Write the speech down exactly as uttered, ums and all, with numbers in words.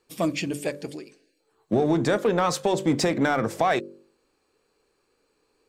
function effectively. Well, we're definitely not supposed to be taken out of the fight.